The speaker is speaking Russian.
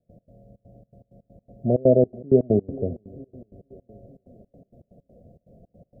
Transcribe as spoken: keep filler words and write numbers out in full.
Моя Россия музыка.